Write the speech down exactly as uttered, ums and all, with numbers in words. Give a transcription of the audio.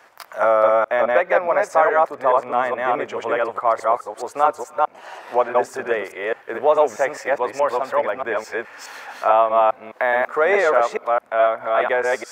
Uh, and back then, when I started out in two thousand nine, the image of Lego cars was not, not what it is today. It, it wasn't sexy, it was more something like this. Um, uh, and Croatia, uh, I guess,